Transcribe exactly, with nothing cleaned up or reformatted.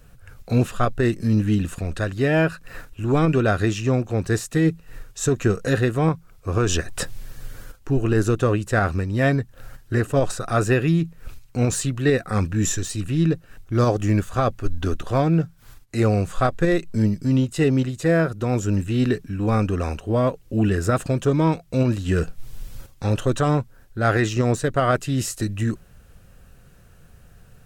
ont frappé une ville frontalière, loin de la région contestée, ce que Erevan rejette. Pour les autorités arméniennes, les forces azéries ont ciblé un bus civil lors d'une frappe de drone et ont frappé une unité militaire dans une ville loin de l'endroit où les affrontements ont lieu. Entre-temps, la région séparatiste du